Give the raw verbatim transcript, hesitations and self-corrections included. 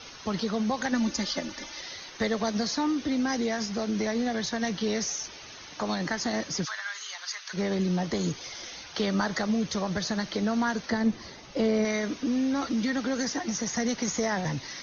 porque convocan a mucha gente. Pero cuando son primarias donde hay una persona que es, como en el caso de, si fueran hoy día, ¿no es cierto?, que Evelyn Matei, que marca mucho con personas que no marcan, eh, no, yo no creo que sea necesario que se hagan.